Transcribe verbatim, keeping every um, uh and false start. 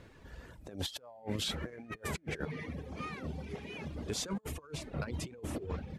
themselves and their future. December first, nineteen oh four.